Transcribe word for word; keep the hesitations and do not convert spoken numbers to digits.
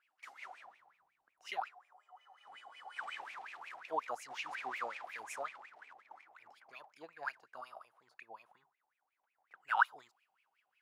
Tja. Oh, das sind Schiffsfenster. Und ich glaube, irgendwer hatte da auf uns geworfen. Nach uns.